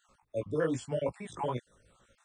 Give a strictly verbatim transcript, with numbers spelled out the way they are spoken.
a very small piece on it.